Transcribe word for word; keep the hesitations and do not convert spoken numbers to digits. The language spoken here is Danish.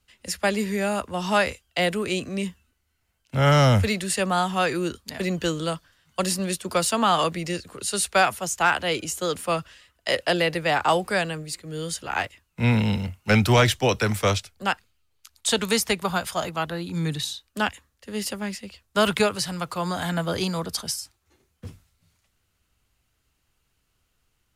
Jeg skal bare lige høre, hvor høj er du egentlig? Ah. Fordi du ser meget høj ud ja. på dine billeder. Og det er sådan, hvis du går så meget op i det, så spørg fra start af, i stedet for at, at lade det være afgørende, om vi skal mødes eller ej. Mm. Men du har ikke spurgt dem først? Nej. Så du vidste ikke, hvor høj Frederik var, da I mødtes? Nej, det vidste jeg faktisk ikke. Hvad har du gjort, hvis han var kommet, og han har været en komma otteogtres?